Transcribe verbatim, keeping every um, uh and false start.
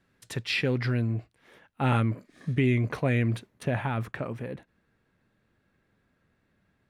to children um, being claimed to have COVID.